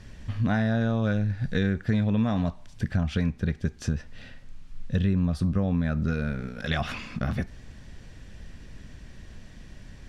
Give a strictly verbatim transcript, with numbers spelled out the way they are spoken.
Nej, jag, jag, jag kan ju hålla med om att det kanske inte riktigt rimmar så bra med, eller ja, jag vet.